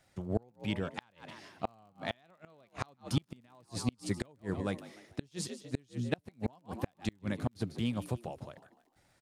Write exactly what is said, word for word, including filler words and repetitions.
the world beater at it. Um, and I don't know like how deep the analysis needs to go here, but like there's just there's nothing wrong with that dude when it comes to being a football player.